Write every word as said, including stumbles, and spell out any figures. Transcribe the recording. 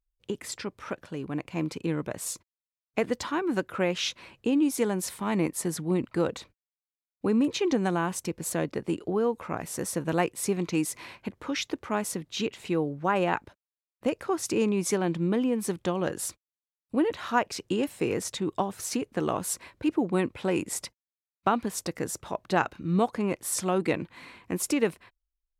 extra prickly when it came to Erebus. At the time of the crash, Air New Zealand's finances weren't good. We mentioned in the last episode that the oil crisis of the late seventies had pushed the price of jet fuel way up. That cost Air New Zealand millions of dollars. When it hiked airfares to offset the loss, people weren't pleased. Bumper stickers popped up, mocking its slogan. Instead of